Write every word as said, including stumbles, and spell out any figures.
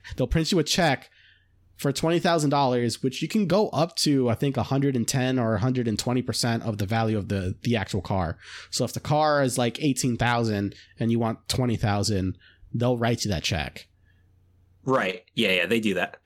they'll print you a check for twenty thousand dollars, which you can go up to, I think, one hundred ten or one hundred twenty percent of the value of the, the actual car. So if the car is like eighteen thousand and you want twenty thousand, they'll write you that check. Right. Yeah, yeah, they do that.